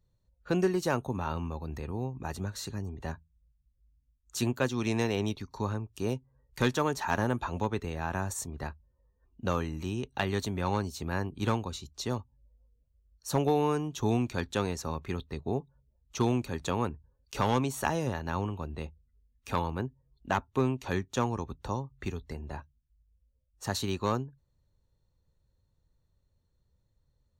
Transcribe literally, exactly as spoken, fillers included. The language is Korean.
흔들리지 않고 마음먹은 대로 마지막 시간입니다. 지금까지 우리는 애니 듀크와 함께 결정을 잘하는 방법에 대해 알아왔습니다. 널리 알려진 명언이지만 이런 것이 있죠. 성공은 좋은 결정에서 비롯되고 좋은 결정은 경험이 쌓여야 나오는 건데 경험은 나쁜 결정으로부터 비롯된다. 사실 이건